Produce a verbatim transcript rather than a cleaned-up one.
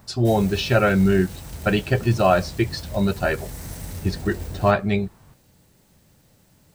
sworn the shadow moved, but he kept his eyes fixed on the table, his grip tightening